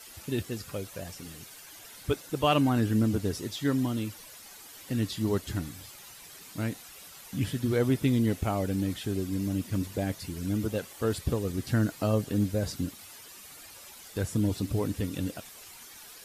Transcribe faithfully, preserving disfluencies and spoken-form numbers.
It is quite fascinating. But the bottom line is, remember this. It's your money, and it's your terms, right? You should do everything in your power to make sure that your money comes back to you. Remember that first pillar, return of investment. That's the most important thing. And